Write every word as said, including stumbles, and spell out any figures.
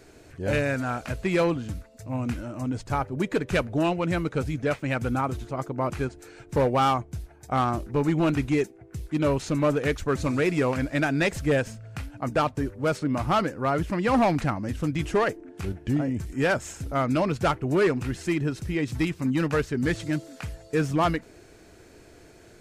yeah. and uh, a theologian on uh, on this topic. We could have kept going with him because he definitely have the knowledge to talk about this for a while. Uh, but we wanted to get, you know, some other experts on radio. And, and our next guest, I'm Doctor Wesley Muhammad, right? He's from your hometown, man. He's from Detroit. The D. Uh, yes. Uh, known as Doctor Williams, received his P H D from University of Michigan, Islamic